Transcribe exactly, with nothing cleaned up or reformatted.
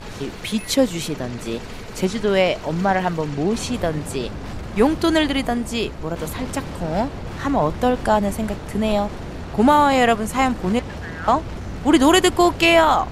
비춰주시던지 제주도에 엄마를 한번 모시던지 용돈을 드리던지 뭐라도 살짝쿵 하면 어떨까 하는 생각 드네요. 고마워요 여러분. 사연 보내주세요. 우리 노래 듣고 올게요.